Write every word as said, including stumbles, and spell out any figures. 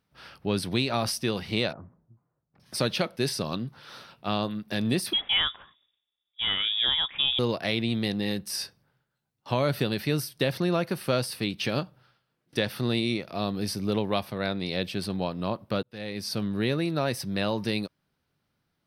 was We Are Still Here. So I chucked this on, um, and this was a little eighty-minute horror film. It feels definitely like a first feature. Definitely um, is a little rough around the edges and whatnot, but there is some really nice melding